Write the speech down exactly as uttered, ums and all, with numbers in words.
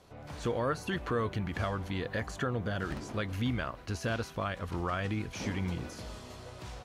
So R S three Pro can be powered via external batteries like V mount to satisfy a variety of shooting needs.